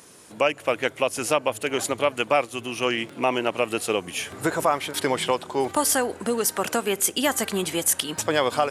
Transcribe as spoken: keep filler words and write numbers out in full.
Bike park jak place zabaw, tego jest naprawdę bardzo dużo i mamy naprawdę co robić. Wychowałem się w tym ośrodku. Poseł, były sportowiec Jacek Niedźwiecki. Wspaniałe hale,